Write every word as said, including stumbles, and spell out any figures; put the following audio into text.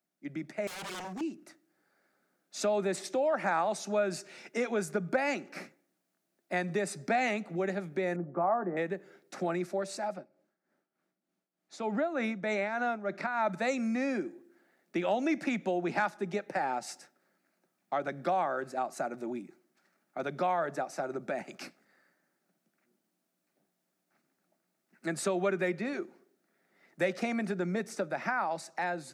You'd be paying in wheat. So this storehouse was, it was the bank. And this bank would have been guarded twenty-four seven. So really, Baana and Rechab, they knew the only people we have to get past are the guards outside of the wheat, are the guards outside of the bank. And so what did they do? They came into the midst of the house as